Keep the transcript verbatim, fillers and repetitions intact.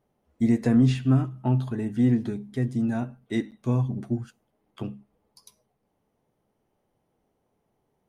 Il est à mi-chemin entre les villes de Kadina et Port-Broughton.